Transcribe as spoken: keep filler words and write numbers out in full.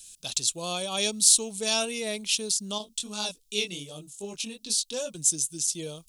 That is why I am so very anxious not to have any unfortunate disturbances this year.